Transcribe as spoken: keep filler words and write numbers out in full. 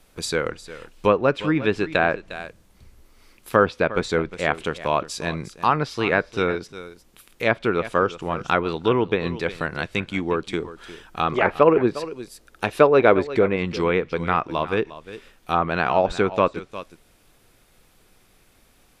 episode. But let's but revisit, let's revisit that, that first episode, episode afterthoughts. And, and honestly, at the... At the After the After first the one, first I was a little bit indifferent, and I think you were too. Um, yeah, I felt it was, I felt, it was, I felt like I was going to enjoy it, but not love it. Um, and I also thought that